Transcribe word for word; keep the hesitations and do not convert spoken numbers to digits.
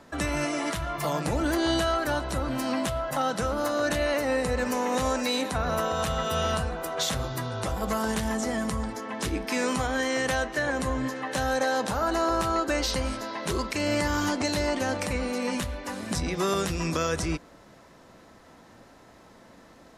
অমূল্য রতন আদরের মনিহার, সব বাবারা যেমন ঠিক মায়েরা তেমন, তারা ভালোবেসে বুকে আগলে রাখে জীবন বাজি।